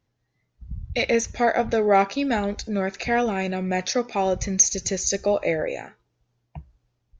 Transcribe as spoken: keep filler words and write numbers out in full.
It is part of the Rocky Mount, North Carolina Metropolitan Statistical Area.